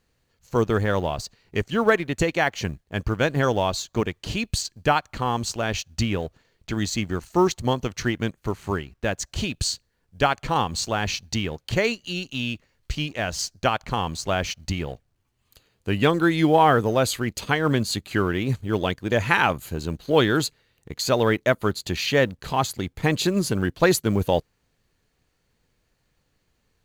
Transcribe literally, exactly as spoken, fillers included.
further hair loss. If you're ready to take action and prevent hair loss, go to keeps.com slash deal to receive your first month of treatment for free. That's keeps.com slash deal. K E E P S dot com slash deal. The younger you are, the less retirement security you're likely to have as employers accelerate efforts to shed costly pensions and replace them with all